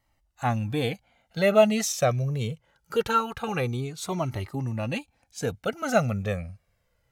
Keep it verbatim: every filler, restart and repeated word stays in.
आं बे लेबानिज जामुंनि गोथाव थावनायनि समानथायखौ नुनानै जोबोद मोजां मोनदों।